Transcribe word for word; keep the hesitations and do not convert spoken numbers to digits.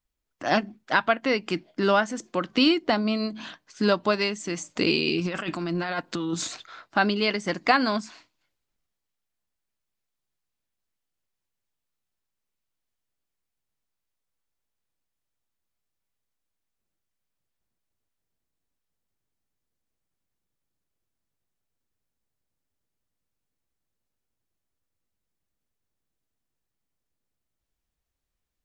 a- aparte de que lo haces por ti, también lo puedes, este, recomendar a tus familiares cercanos.